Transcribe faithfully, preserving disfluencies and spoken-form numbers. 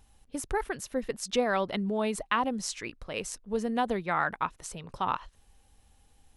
His preference for Fitzgerald and Moy's Adams Street place was another yard off the same cloth.